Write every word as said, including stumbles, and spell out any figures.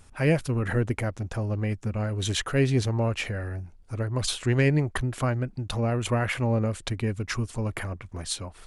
I afterward heard the captain tell the mate that I was as crazy as a March hare, and that I must remain in confinement until I was rational enough to give a truthful account of myself.